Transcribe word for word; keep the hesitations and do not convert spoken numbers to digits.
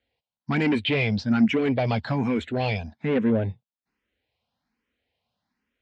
My name is James, and I'm joined by my co-host Ryan. Hey everyone.